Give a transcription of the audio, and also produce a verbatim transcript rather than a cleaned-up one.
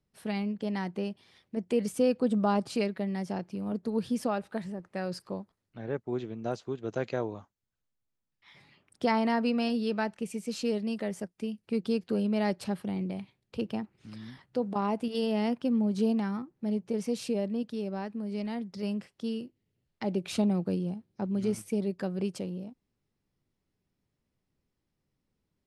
Friend के नाते मैं तेरे से कुछ बात शेयर करना चाहती हूँ और तू ही सॉल्व कर सकता है उसको। अरे पूछ, बिंदास पूछ, बता क्या हुआ। क्या है ना, अभी मैं ये बात किसी से शेयर नहीं कर सकती क्योंकि एक तू ही मेरा अच्छा फ्रेंड है। ठीक है। हम्म। तो बात ये है कि मुझे ना, मैंने तेरे से शेयर नहीं की ये बात, मुझे ना ड्रिंक की एडिक्शन हो गई है। अब मुझे हम्म। इससे रिकवरी चाहिए।